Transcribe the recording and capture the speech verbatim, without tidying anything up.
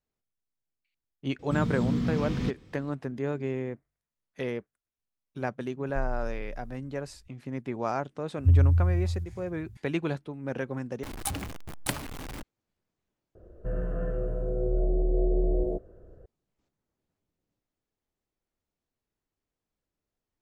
Y una pregunta igual que tengo entendido que eh, la película de Avengers, Infinity War, todo eso, yo nunca me vi ese tipo de pe- películas. ¿Tú me recomendarías?